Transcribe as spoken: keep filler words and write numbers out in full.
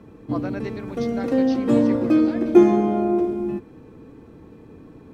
Adana Demir maçından kaçayım diyecek hocalar değil.